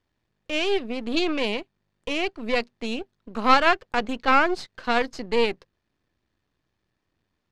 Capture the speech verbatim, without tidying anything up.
एहि विधि में एक व्यक्ति घरक अधिकांश खर्च देत।